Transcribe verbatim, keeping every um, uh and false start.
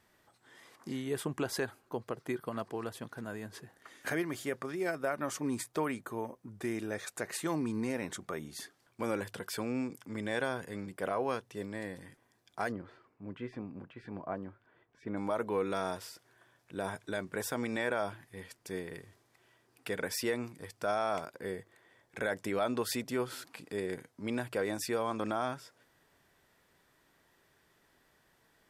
Y es un placer compartir con la población canadiense. Javier Mejía, ¿podría darnos un histórico de la extracción minera en su país? Bueno, la extracción minera en Nicaragua tiene años, muchísimos, muchísimos años. Sin embargo, las, la, la empresa minera este, que recién está eh, reactivando sitios, eh, minas que habían sido abandonadas,